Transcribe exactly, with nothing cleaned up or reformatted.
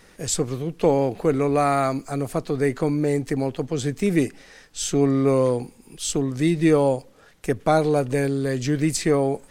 e soprattutto quello là, hanno fatto dei commenti molto positivi sul, sul video che parla del giudizio